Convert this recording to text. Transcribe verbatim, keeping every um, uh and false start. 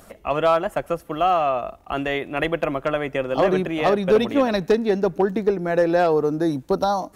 அவரால் சக்ஸஸ்ஃபுல்லாக அந்த நடைபெற்ற மக்களவை தேர்தலில் வெற்றி. அவர் இது வரைக்கும் எனக்கு தெரிஞ்சு எந்த பொலிட்டிக்கல் மேடையில் அவர் வந்து இப்போ தான்